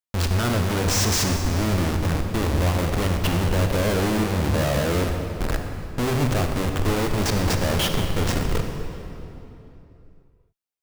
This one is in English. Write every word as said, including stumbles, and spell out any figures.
None of which Sissy really did want to bring to that area even there. Ele evitava que o outro se mistérios que percebeu.